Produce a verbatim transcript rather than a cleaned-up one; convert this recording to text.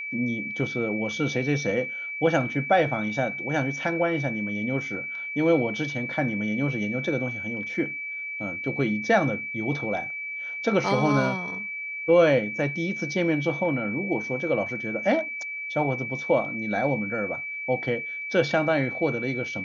你就是我是谁谁谁，我想去拜访一下，我想去参观一下你们研究室，因为我之前看你们研究室研究这个东西很有趣，嗯，就会以这样的由头来。这个时候呢，哦，对，在第一次见面之后呢，如果说这个老师觉得，哎，小伙子不错，你来我们这儿吧，OK，这相当于获得了一个什么？